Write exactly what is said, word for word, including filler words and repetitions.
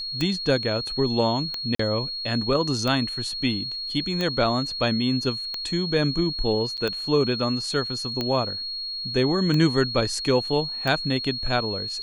These dugouts were long, narrow, and well designed for speed, keeping their balance by means of two bamboo poles that floated on the surface of the water. They were maneuvered by skillful, half-naked paddlers,